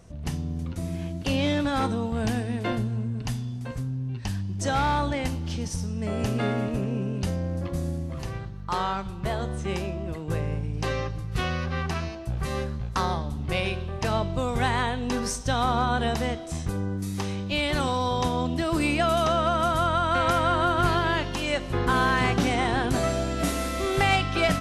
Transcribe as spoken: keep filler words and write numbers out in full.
In other words, darling, kiss me, are melting away. I'll make a brand new start of it in old New York if I can make it